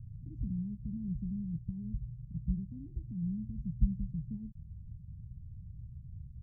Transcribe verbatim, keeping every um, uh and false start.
nutricional, toma de signos vitales, apoyo con medicamentos, asistencia social.